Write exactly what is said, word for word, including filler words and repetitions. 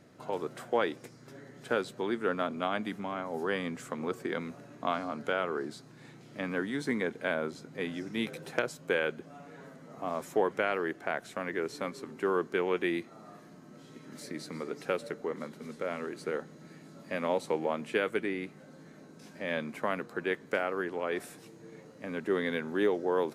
called a Twike, which has, believe it or not, ninety mile range from lithium-ion batteries. And they're using it as a unique test bed uh, for battery packs, trying to get a sense of durability. You can see some of the test equipment in the batteries there. And also longevity, and trying to predict battery life. And they're doing it in real-world